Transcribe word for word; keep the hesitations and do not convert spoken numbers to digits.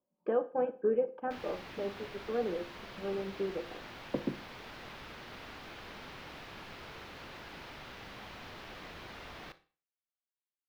Still Point Buddhist Temple traces its lineage to Korean Buddhism.